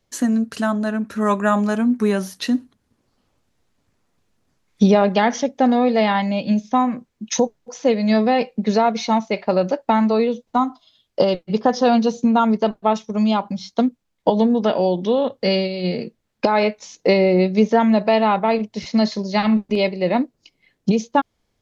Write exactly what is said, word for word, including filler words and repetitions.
Senin planların, programların bu yaz için? Ya gerçekten öyle yani insan çok seviniyor ve güzel bir şans yakaladık. Ben de o yüzden e, birkaç ay öncesinden vize başvurumu yapmıştım. Olumlu da oldu. E, gayet e, vizemle beraber yurt dışına açılacağım diyebilirim. Listem